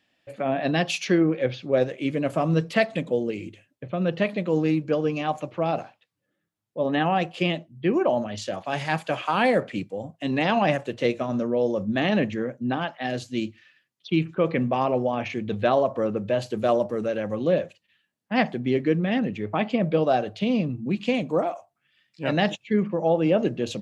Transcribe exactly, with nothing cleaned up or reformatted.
If, uh, and that's true if whether even if I'm the technical lead, if I'm the technical lead building out the product, well, now I can't do it all myself. I have to hire people. And now I have to take on the role of manager, not as the chief cook and bottle washer developer, the best developer that ever lived. I have to be a good manager. If I can't build out a team, we can't grow. Yeah. And that's true for all the other disciplines.